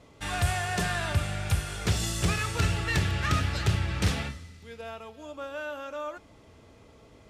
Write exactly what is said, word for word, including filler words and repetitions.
Without a woman or